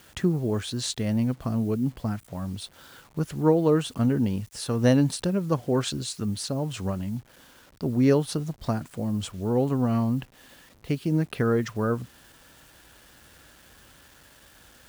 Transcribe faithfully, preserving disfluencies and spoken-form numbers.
two horses standing upon wooden platforms with rollers underneath, so that instead of the horses themselves running, the wheels of the platforms whirled around, taking the carriage wherever.